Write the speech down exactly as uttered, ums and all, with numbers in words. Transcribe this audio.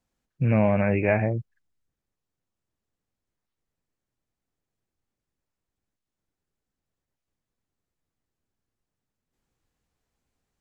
No, no digas eso.